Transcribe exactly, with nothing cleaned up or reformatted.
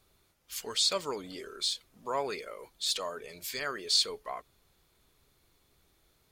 For several years, Braulio starred in various soap operas.